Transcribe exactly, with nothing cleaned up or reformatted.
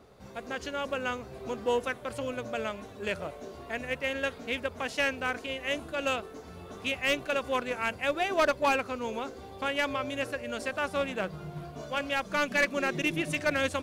At nationale lang moet boven het persoonlijk belang liggen. En uiteindelijk heeft de patiënt daar geen enkele, geen enkele voordeel aan. En wij worden kwalijk genomen van ja, maar minister Innocent, sorry dat. Want je hebt kanker, ik moet naar drie, vier ziekenhuizen